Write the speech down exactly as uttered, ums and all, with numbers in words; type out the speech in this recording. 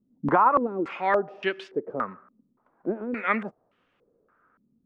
God allows hardships to come. I'm just